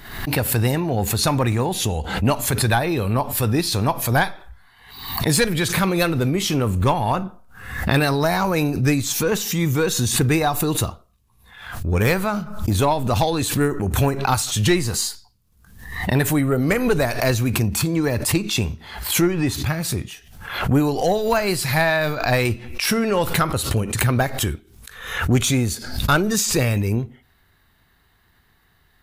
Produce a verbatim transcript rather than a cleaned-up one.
for them or for somebody else, or not for today, or not for this, or not for that. Instead of just coming under the mission of God and allowing these first few verses to be our filter. Whatever is of the Holy Spirit will point us to Jesus. And if we remember that as we continue our teaching through this passage, we will always have a true north compass point to come back to, which is understanding